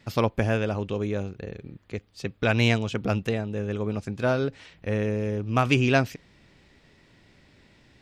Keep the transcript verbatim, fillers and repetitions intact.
son los peajes de las autovías eh, que se planean o se plantean desde el gobierno central, eh, más vigilancia